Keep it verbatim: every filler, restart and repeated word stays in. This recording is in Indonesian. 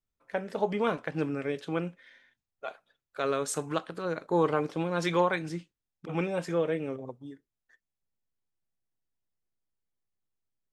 Kan itu hobi makan sebenarnya, cuman nggak- kalau seblak itu agak kurang, cuma nasi goreng sih. Temennya nasi goreng kalau hobi.